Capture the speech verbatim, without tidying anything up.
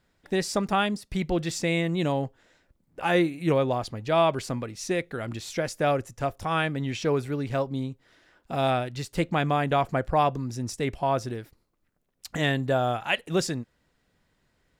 this sometimes. People just saying, you know, I, you know, I lost my job, or somebody's sick, or I'm just stressed out. It's a tough time. And your show has really helped me uh, just take my mind off my problems and stay positive. And uh, I listen,